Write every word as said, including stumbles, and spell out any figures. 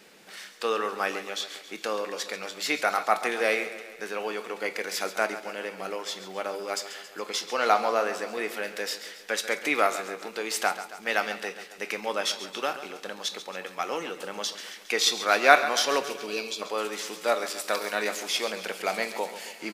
todos los madrileños y todos los que nos visitan. A partir de ahí, desde luego, yo creo que hay que resaltar y poner en valor, sin lugar a dudas, lo que supone la moda desde muy diferentes perspectivas, desde el punto de vista meramente de que moda es cultura, y lo tenemos que poner en valor y lo tenemos que subrayar, no solo porque vayamos a poder disfrutar de esa extraordinaria fusión entre flamenco y